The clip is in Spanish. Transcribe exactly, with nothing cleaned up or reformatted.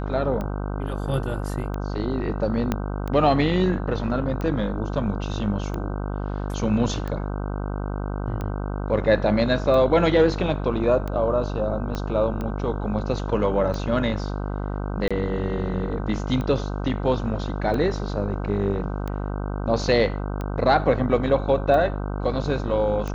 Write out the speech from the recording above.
Claro. Milo J, sí. Sí, eh, también. Bueno, a mí personalmente me gusta muchísimo su, su música. Porque también ha estado. Bueno, ya ves que en la actualidad ahora se han mezclado mucho como estas colaboraciones de distintos tipos musicales. O sea, de que. No sé. Rap, por ejemplo, Milo J. ¿Conoces los